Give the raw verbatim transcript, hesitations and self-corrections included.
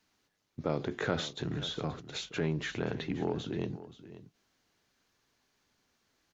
about the customs of the strange land he was in.